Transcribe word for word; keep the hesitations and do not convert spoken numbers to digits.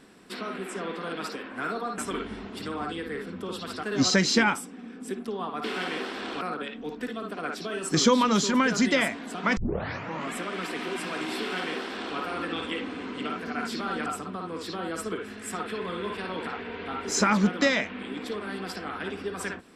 川口也を捉えましてななばんソル、昨日は逃げて奮闘しました。一射一射。先頭は渡辺、渡辺、追ってにばんだから千葉康。で正馬の後ろまでついて前迫りまして競争はに周回目、渡辺の逃げにばんだから千葉康、さんばんの千葉康信。さあ今日の動きはどうか。さあ振って内を狙いましたが入りきれません。